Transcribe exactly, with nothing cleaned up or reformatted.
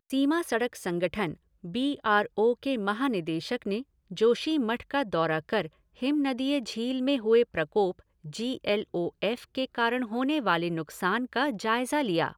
सीमा सड़क संगठन, B R O के महानिदेशक ने जोशीमठ का दौरा कर हिमनदीय झील में हुए प्रकोप जी एल ओ एफ़ के कारण होने वाले नुकसान का जायज़ा लिया।